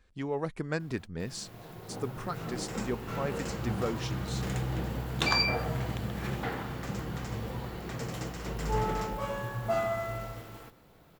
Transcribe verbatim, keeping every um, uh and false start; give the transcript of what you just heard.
You are recommended, miss, to the practice of your private devotions.